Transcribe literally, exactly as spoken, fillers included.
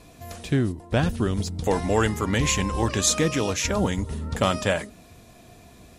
two bathrooms. For more information or to schedule a showing, contact